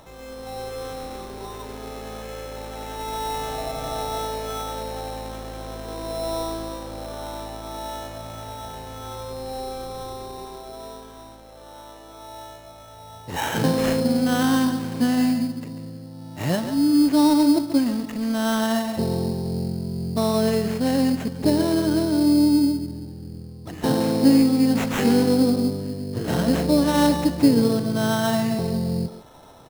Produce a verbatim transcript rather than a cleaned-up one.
And I think heaven's on the brink tonight. All these things are down. When nothing is true, life will have to do tonight.